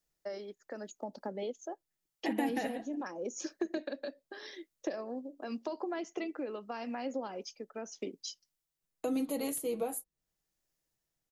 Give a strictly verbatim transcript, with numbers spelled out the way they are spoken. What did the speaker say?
e ficando de ponta cabeça, que daí já é demais. Então, é um pouco mais tranquilo, vai mais light que o CrossFit. Eu me interessei bastante